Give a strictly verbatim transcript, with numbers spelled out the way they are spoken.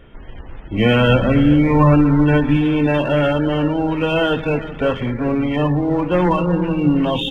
يا أيها الذين آمنوا لا تتخذوا اليهود